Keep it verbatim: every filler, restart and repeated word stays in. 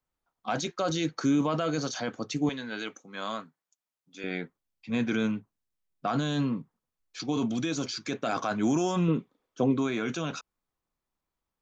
아직까지 그 바닥에서 잘 버티고 있는 애들 보면 이제 걔네들은 나는 죽어도 무대에서 죽겠다 약간 요런 정도의 열정을 가...